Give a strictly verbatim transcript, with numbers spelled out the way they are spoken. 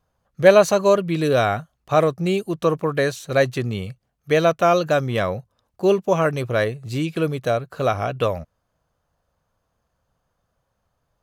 बेलासागर बिलोआ भारतनि उत्तर प्रदेश राज्योनि बेलाताल गामियाव कुलपहाड़निफ्राय जि किल'मिटार खोलाहा दं।